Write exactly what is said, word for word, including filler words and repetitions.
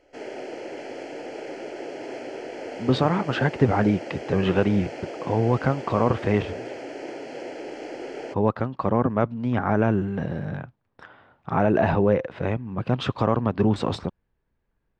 بصراحة مش هكدب عليك، انت مش غريب. هو كان قرار فاشل. هو كان قرار مبني على ال على الأهواء، فاهم؟ ما كانش قرار مدروس أصلا.